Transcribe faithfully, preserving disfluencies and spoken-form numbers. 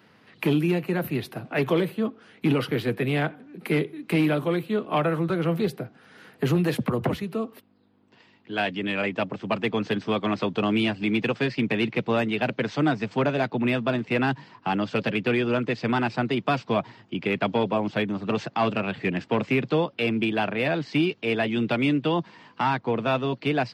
que el día que era fiesta hay colegio y los que se tenía que, que ir al colegio ahora resulta que son fiesta. Es un despropósito. La Generalitat, por su parte, consensúa con las autonomías limítrofes impedir que puedan llegar personas de fuera de la Comunidad Valenciana a nuestro territorio durante Semana Santa y Pascua, y que tampoco podamos salir nosotros a otras regiones. Por cierto, en Vila-real sí, el Ayuntamiento ha acordado que las